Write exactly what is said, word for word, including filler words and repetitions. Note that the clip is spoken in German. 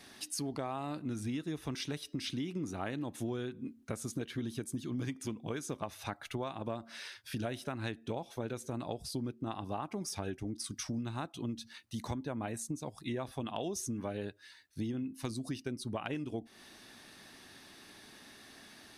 sogar eine Serie von schlechten Schlägen sein, obwohl das ist natürlich jetzt nicht unbedingt so ein äußerer Faktor, aber vielleicht dann halt doch, weil das dann auch so mit einer Erwartungshaltung zu tun hat und die kommt ja meistens auch eher von außen, weil wen versuche ich denn zu beeindrucken?